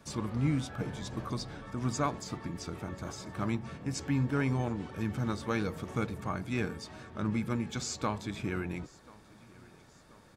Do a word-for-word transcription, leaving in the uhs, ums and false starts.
sort of news pages because the results have been so fantastic. I mean, it's been going on in Venezuela for thirty-five years, and we've only just started here in England.